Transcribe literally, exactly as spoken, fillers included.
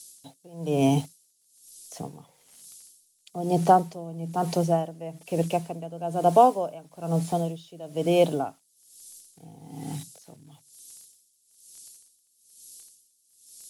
Quindi insomma, ogni tanto ogni tanto serve, anche perché ha cambiato casa da poco e ancora non sono riuscita a vederla. Ehm, insomma.